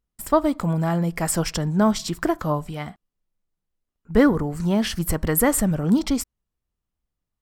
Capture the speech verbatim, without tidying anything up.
Państwowej Komunalnej Kasy Oszczędności w Krakowie. Był również wiceprezesem Rolniczej